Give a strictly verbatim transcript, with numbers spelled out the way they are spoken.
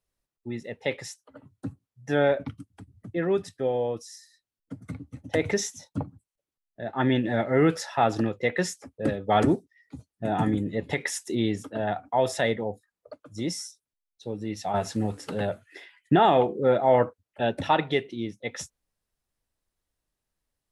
with a text. The root dot text. Uh, I mean, uh, a root has no text uh, value. Uh, I mean, a text is uh, outside of this, so this has not. Uh, now uh, our uh, target is X.